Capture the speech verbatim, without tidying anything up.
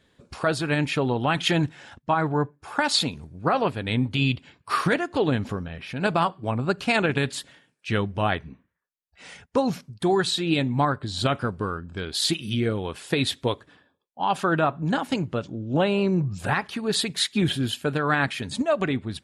presidential election by repressing relevant, indeed critical information about one of the candidates, Joe Biden. Both Dorsey and Mark Zuckerberg, the C E O of Facebook, offered up nothing but lame, vacuous excuses for their actions. Nobody was